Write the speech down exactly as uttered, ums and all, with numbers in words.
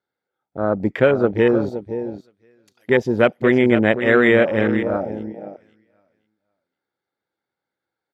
uh, because of his, of his, I guess his upbringing in that area, and, uh, and uh,